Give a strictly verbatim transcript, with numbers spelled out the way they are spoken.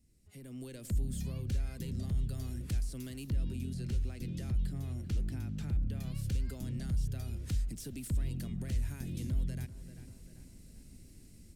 Hit them with a Foos roll, dawg, they long gone. Got so many W's, it look like a dot-com. Look how I popped off, been going non-stop. And to be frank, I'm red hot, you know that I...